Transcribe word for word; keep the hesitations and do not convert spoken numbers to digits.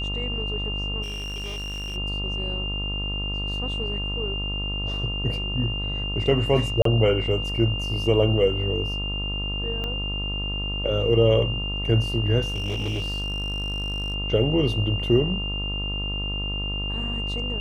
Stäben und so. Ich habe es immer ausgespielt. Das war sehr, das war schon sehr cool. Okay, gut. Ich glaube, ich fand es langweilig als Kind. Das ist sehr langweilig was. Ja. Äh, oder kennst du, wie heißt das? Nennt man das? Django, das mit dem Turm? Ah, Jenga.